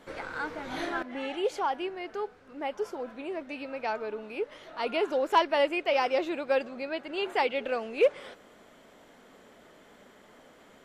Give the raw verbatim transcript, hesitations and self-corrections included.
क्या करना, मेरी शादी में तो मैं तो सोच भी नहीं सकती कि मैं क्या करूँगी। आई गेस दो साल पहले से ही तैयारियाँ शुरू कर दूँगी, मैं इतनी एक्साइटेड रहूँगी।